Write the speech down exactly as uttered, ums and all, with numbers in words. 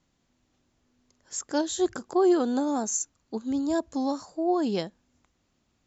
скажи какой у нас у меня плохое